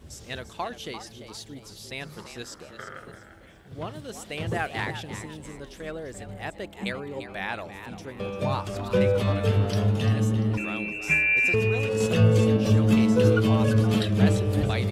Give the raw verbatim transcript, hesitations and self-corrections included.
in a car chase through the streets of San Francisco. One of the standout action scenes in the trailer is an epic aerial battle featuring the Wasps taking on a group of menacing drones. It's a thrilling scene that showcases the Wasps' impressive fighting